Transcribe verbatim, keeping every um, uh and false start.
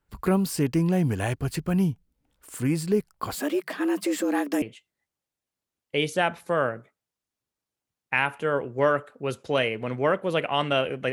क्रम सेटिङलाई मिलाएपछि पनि फ्रिजले कसरी खाना चिसो राख्दैन? ASAP Ferg, after Work was played, when Work was like on the like